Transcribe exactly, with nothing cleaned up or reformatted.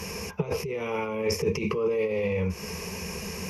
hacia este tipo de,